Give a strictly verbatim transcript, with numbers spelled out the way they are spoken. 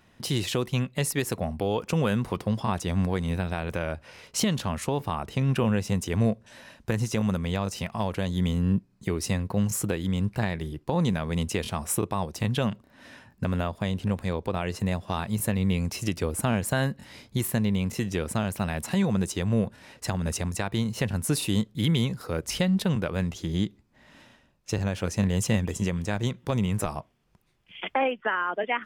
继续收听 S B S 广播中文普通话节目为您带来的现场说法听众热线节目。本期节目呢，我们邀请澳专移民有限公司的移民代理 Bonnie 呢为您介绍四八五签证。那么呢，欢迎听众朋友拨打热线电话一三零零七九九三二三 一三零零七九九三二三来参与我们的节目，向我们的节目嘉宾现场咨询移民和签证的问题。接下来首先连线本期节目嘉宾 Bonnie， 您早。哎，早，大家